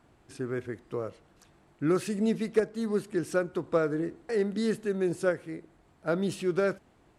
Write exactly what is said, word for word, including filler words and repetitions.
se va a efectuar. Lo significativo es que el Santo Padre envíe este mensaje a mi ciudad